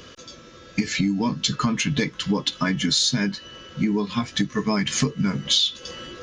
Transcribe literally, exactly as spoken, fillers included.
If you want to contradict what I just said, you will have to provide footnotes.